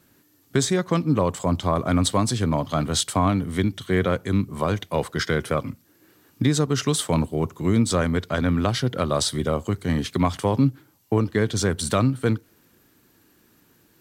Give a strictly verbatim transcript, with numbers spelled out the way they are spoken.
Bisher konnten laut Frontal einundzwanzig in Nordrhein-Westfalen Windräder im Wald aufgestellt werden. Dieser Beschluss von Rot-Grün sei mit einem Laschet-Erlass wieder rückgängig gemacht worden und gelte selbst dann, wenn